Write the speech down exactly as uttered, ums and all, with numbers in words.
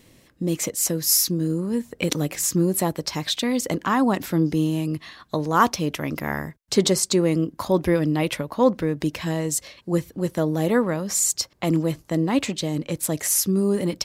makes it so smooth. It like smooths out the textures. And I went from being a latte drinker to just doing cold brew and nitro cold brew because with with a lighter roast and with the nitrogen, it's like smooth and it